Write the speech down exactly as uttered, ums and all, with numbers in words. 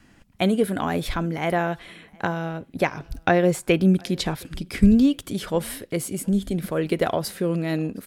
Einige von euch haben leider äh, ja, eure Steady-Mitgliedschaften gekündigt. Ich hoffe, es ist nicht infolge der Ausführungen